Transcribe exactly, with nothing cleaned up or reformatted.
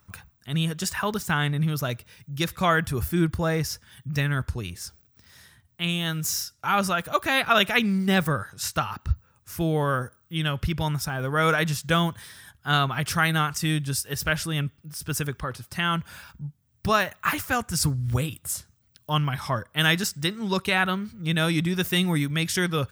And he had just held a sign, and he was like, gift card to a food place, dinner, please. And I was like, okay, I like I never stop for, you know, people on the side of the road. I just don't. Um, I try not to, just especially in specific parts of town. But I felt this weight on my heart, and I just didn't look at him. You know, you do the thing where you make sure the